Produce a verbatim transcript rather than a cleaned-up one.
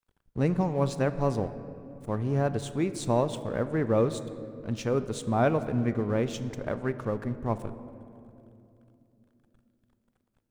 Lincoln was their puzzle, for he had a sweet sauce for every roast and showed the smile of invigoration to every croaking prophet.